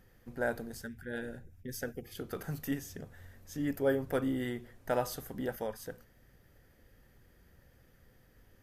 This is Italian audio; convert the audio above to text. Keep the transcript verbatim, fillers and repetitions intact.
completo, mi è sempre, mi è sempre piaciuto tantissimo. Sì, tu hai un po' di talassofobia forse.